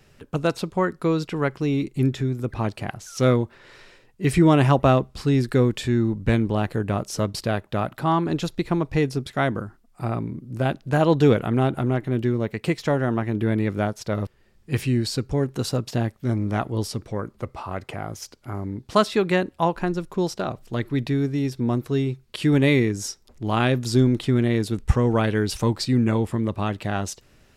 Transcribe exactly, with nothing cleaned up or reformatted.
but that support goes directly into the podcast. So if you want to help out, please go to ben blacker dot substack dot com and just become a paid subscriber. Um, that, that'll do it. I'm not, I'm not going to do like a Kickstarter. I'm not going to do any of that stuff. If you support the Substack, then that will support the podcast. Um, plus you'll get all kinds of cool stuff. Like we do these monthly Q and A's, live Zoom Q and A's with pro writers, folks you know from the podcast.